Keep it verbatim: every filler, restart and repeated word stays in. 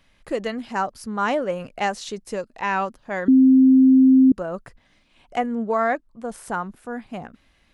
couldn't help smiling as she took out her book and worked the sum for him.